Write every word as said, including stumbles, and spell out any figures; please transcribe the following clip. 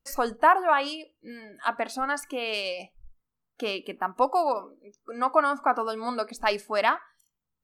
soltar yo ahí mmm, a personas que, que, que tampoco no conozco a todo el mundo que está ahí fuera,